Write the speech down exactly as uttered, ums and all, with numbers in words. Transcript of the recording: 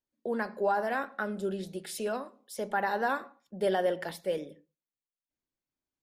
Una quadra amb jurisdicció separada de la del castell.